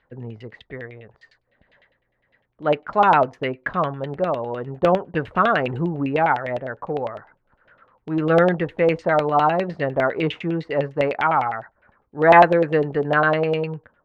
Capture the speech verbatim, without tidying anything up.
in these experiences. Like clouds, they come and go and don't define who we are at our core. We learn to face our lives and our issues as they are, rather than denying